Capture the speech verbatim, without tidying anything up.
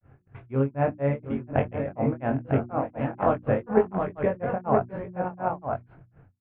feeling that day, feeling that day, oh man, I know, man, Alex, I really get that out, get that out.